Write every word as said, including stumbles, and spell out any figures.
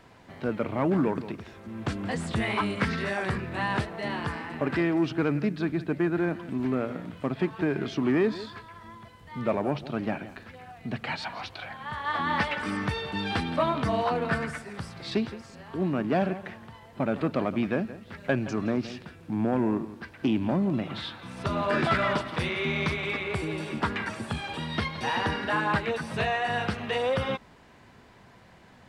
de Raúl Ortiz. Perquè us garantitza aquesta pedra la perfecta solidesa de la vostra llar, de casa vostra. Sí, una llar per a tota la vida ens uneix molt i molt més.